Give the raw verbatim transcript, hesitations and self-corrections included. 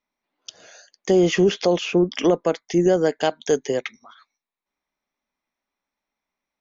Té just al sud la partida de Cap de Terme.